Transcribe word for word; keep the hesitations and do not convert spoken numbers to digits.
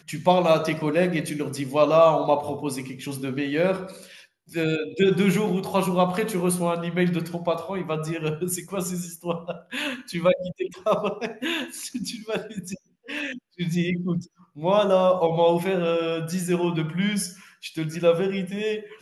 Tu parles à tes collègues et tu leur dis: «Voilà, on m'a proposé quelque chose de meilleur». De deux deux jours ou trois jours après, tu reçois un email de ton patron, il va te dire: «Heu, c'est quoi ces histoires?» Tu vas quitter le travail, tu tu vas lui dire tu dis: «Écoute, moi là, on m'a offert, heu, dix euros de plus, je te dis la vérité,